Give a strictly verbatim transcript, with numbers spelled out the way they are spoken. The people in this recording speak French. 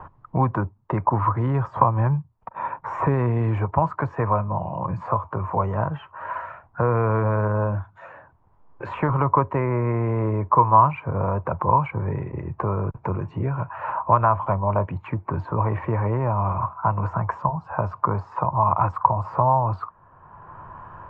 ou de découvrir soi-même. C'est, je pense que c'est vraiment une sorte de voyage. Euh, sur le côté commun, je, d'abord, je vais te, te le dire, on a vraiment l'habitude de se référer à, à nos cinq sens, à ce que, à ce qu'on sent,